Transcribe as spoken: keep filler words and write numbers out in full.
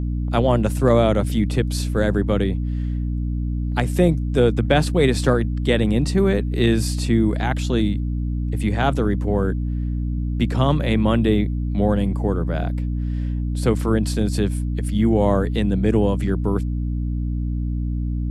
I wanted to throw out a few tips for everybody. I think the, the best way to start getting into it is to actually, if you have the report, become a Monday morning quarterback. So for instance, if, if you are in the middle of your birth